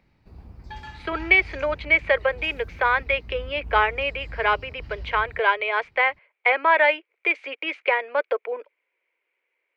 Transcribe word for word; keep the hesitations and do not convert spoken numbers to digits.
सुनने सनोचने सरबंधी नुकसान दे केइयें कारणें दी खराबी दी पन्छान कराने आस्तै ऐम्म आर आई ते सी टी स्कैन म्हत्तवपूर्ण